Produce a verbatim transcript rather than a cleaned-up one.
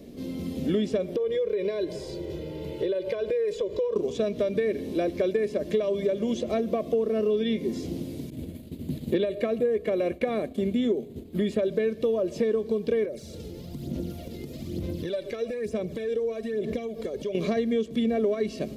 Luis Antonio Renals, el alcalde de Socorro, Santander, la alcaldesa Claudia Luz Alba Porra Rodríguez, el alcalde de Calarcá, Quindío, Luis Alberto Balcero Contreras, el alcalde de San Pedro Valle del Cauca, John Jaime Ospina Loaiza,